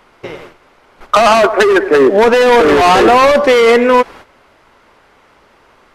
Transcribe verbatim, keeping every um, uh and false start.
ਹਾਂ ਸਹੀ ਸਹੀ ਉਹਦੇ ਉਹ ਲਵਾ ਲਓ ਤੇ ਇਹਨੂੰ